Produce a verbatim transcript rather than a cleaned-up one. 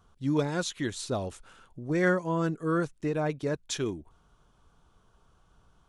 You ask yourself, where on earth did I get to?